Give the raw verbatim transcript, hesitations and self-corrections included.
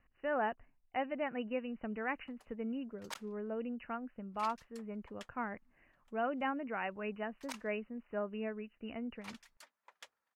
Philip, evidently giving some directions to the Negroes who were loading trunks and boxes into a cart, rode down the driveway just as Grace and Sylvia reached the entrance.